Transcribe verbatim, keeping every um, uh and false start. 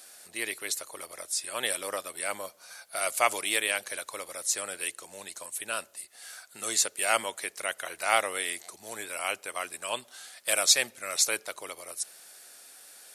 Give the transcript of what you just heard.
di questa collaborazione, allora dobbiamo uh, favorire anche la collaborazione dei comuni confinanti. Noi sappiamo che tra Caldaro e i comuni dell'Alta Val di Non era sempre una stretta collaborazione.